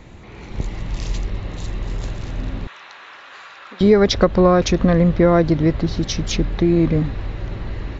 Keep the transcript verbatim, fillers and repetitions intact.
девочка плачет на олимпиаде две тысячи четыре.